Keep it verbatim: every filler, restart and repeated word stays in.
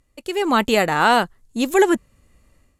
வைக்கவே மாட்டியாடா இவ்வளவு